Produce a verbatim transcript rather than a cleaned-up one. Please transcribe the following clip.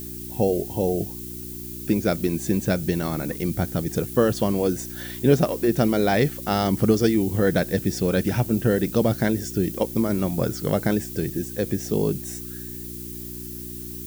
how how things have been since I've been on and the impact of it. So the first one was, you know, it's an update on my life. Um, for those of you who heard that episode, if you haven't heard it, go back and listen to it. Up the man numbers, go back and listen to it. It's episodes